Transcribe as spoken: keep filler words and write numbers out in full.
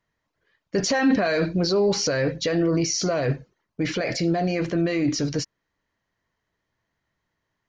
The tempo was also generally slow, reflecting many of the moods of the